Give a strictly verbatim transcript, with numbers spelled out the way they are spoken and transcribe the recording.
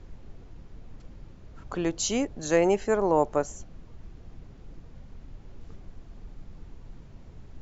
включи дженнифер лопес